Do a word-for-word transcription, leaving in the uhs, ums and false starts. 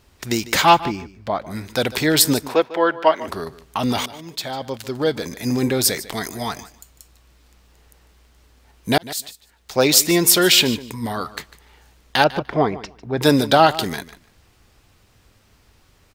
The Copy button that appears in the Clipboard button group on the Home tab of the ribbon in Windows eight point one. Next, place the insertion mark at the point within the document.